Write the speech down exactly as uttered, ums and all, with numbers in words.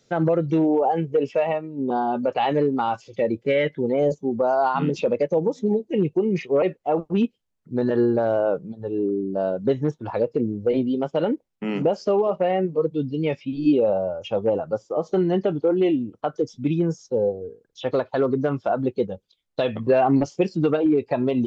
انا برضو انزل فاهم، آه، بتعامل مع شركات وناس وبعمل مم. شبكات. هو بص ممكن يكون مش قريب قوي من ال من البيزنس والحاجات اللي زي دي مثلا، مم. بس هو فاهم برضو الدنيا فيه آه، شغاله. بس اصلا ان انت بتقول لي خدت اكسبيرينس شكلك حلو جدا فقبل كده. طيب ده اما سافرت دبي كمل